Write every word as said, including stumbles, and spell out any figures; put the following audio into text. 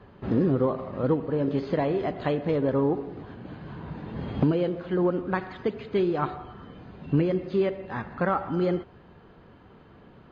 รูปเรียงจิตใสอัตไทยเพเวรูปเมียนคลวนดักติกตีอ่ะเมียนเจียดอ่ะกระเมียน